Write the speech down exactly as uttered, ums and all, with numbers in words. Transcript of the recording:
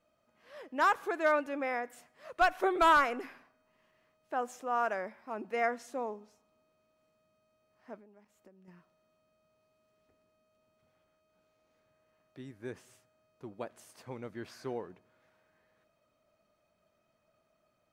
not for their own demerits, but for mine, fell slaughter on their souls. Heaven rest them now. Be this the whetstone of your sword,